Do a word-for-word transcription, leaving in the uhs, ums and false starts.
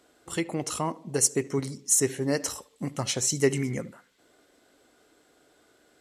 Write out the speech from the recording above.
Précontraint d'aspect poli, ces fenêtres ont un châssis d'aluminium.